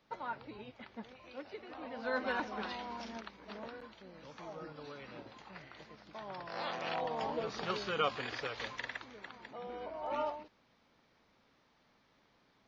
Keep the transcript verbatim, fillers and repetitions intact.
Come on, Pete. Don't you think we deserve that? Don't be running away now. Oh. He'll, he'll sit up in a second. Oh.